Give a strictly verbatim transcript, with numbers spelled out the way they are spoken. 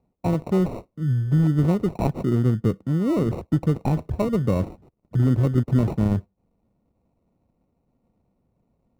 And of course, the result is actually a little bit worse, because as part of that, the intended commissioner